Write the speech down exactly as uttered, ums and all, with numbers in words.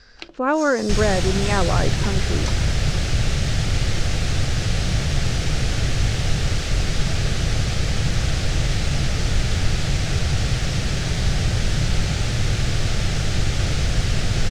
Flour and bread in the Allied countries.